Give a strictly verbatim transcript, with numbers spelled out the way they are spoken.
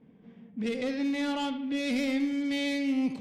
بإذن ربهم من